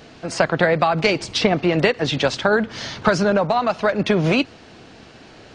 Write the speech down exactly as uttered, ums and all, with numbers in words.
Secretary Bob Gates championed it, as you just heard. President Obama threatened to veto